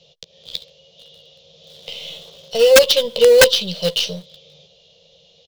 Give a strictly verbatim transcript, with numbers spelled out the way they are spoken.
А я очень-преочень хочу.